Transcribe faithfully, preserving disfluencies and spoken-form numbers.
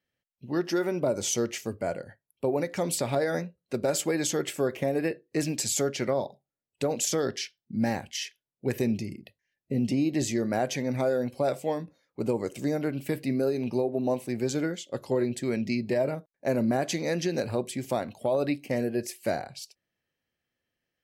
We're driven by the search for better. But when it comes to hiring, the best way to search for a candidate isn't to search at all. Don't search, match with Indeed. Indeed is your matching and hiring platform with over three hundred fifty million global monthly visitors, according to Indeed data, and a matching engine that helps you find quality candidates fast.